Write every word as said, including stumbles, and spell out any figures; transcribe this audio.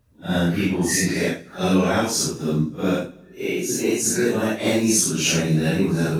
and people seem to get a lot out of them, but it's, it's a bit like any sort of training that anyone ever